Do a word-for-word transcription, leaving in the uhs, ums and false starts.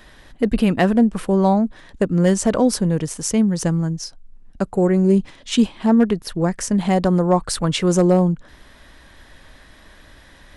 It became evident before long that Mliss had also noticed the same resemblance. Accordingly, she hammered its waxen head on the rocks when she was alone.